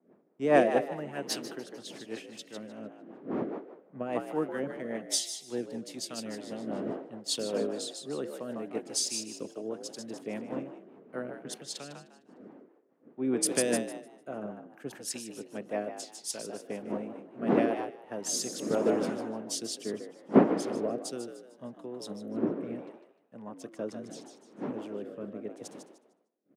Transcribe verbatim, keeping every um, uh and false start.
Yeah, yeah, definitely had some Christmas traditions growing up. My four grandparents lived in Tucson, Arizona, and so it was really fun to get to see the whole extended family around Christmas time. We would spend um, Christmas Eve with my dad's side of the family. My dad has six brothers and one sister, so lots of uncles and one aunt and lots of cousins. It was really fun to get to